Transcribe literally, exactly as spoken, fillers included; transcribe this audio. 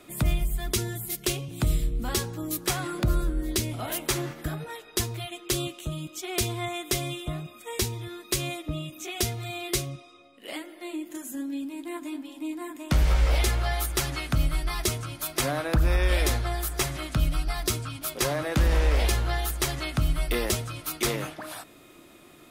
रहने दे, रहने दे।